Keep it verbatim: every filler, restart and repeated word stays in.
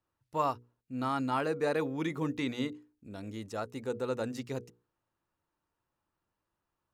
ಪಾ ನಾ ನಾಳೆ ಬ್ಯಾರೆ ಊರಿಗ್ ಹೊಂಟಿನಿ, ನಂಗ್ ಈ ಜಾತಿಗದ್ದಲದ್ ಅಂಜಿಕಿ ಹತ್ತಿ.